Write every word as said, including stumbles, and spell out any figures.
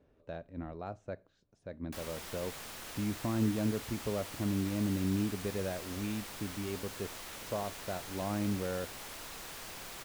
that in our last sec segment of our show. Do you find younger people are coming in and they need a bit of that weed to be able to cross that line where